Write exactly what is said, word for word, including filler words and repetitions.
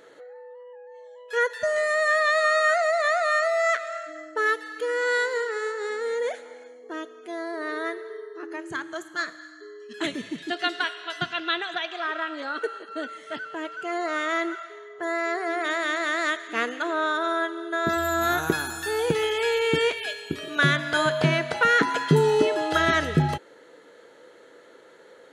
Pakan, pakan satus Pak. Tukang pakan manuk saiki larang ya. Pakan, pakan ono. Manuk